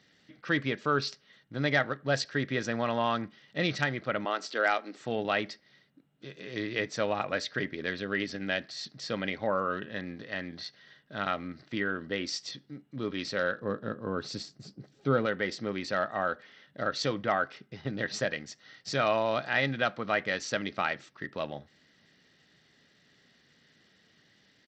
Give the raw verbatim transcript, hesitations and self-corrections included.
creepy at first, then they got less creepy as they went along. Anytime you put a monster out in full light, it's a lot less creepy. There's a reason that so many horror and and um, fear-based movies are or, or, or thriller-based movies are are are so dark in their settings. So I ended up with like a seventy-five creep level.